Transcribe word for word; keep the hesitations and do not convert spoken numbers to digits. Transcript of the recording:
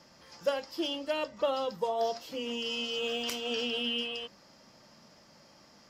the King above all kings.